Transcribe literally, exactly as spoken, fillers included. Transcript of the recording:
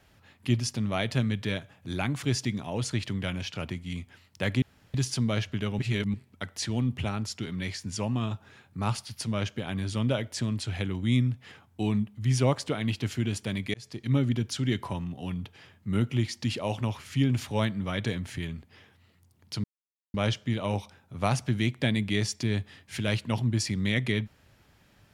geht es dann weiter mit der langfristigen Ausrichtung deiner Strategie. Da geht es zum Beispiel darum, welche Aktionen planst du im nächsten Sommer? Machst du zum Beispiel eine Sonderaktion zu Halloween? Und wie sorgst du eigentlich dafür, dass deine Gäste immer wieder zu dir kommen und möglichst dich auch noch vielen Freunden weiterempfehlen? Zum Beispiel auch, was bewegt deine Gäste, vielleicht noch ein bisschen mehr Geld